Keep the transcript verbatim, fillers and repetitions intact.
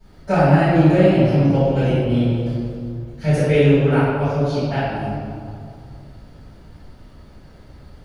ก่อนหน้านี้ก็ยังเห็นคนตัวปกติดีใครจะไปรู้ล่ะว่าเขาคิดแบบนั้น